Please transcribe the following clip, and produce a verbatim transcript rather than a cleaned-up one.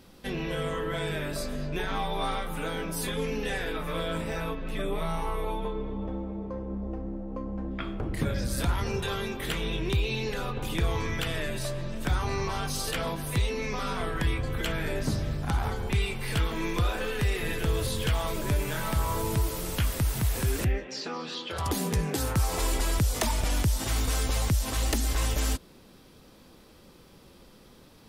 Now I've learned to never help you out, 'cause I'm done cleaning up your mess. Found myself in my regrets. I've become a little stronger now, a little stronger now.